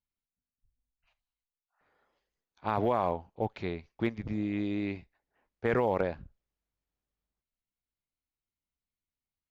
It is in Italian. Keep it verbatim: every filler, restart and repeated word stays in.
Ah, wow, ok, quindi di... per ore.